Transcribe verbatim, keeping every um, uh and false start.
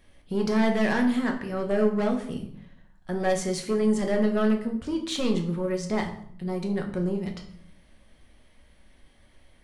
He died there unhappy, although wealthy, unless his feelings had undergone a complete change before his death, and I do not believe it.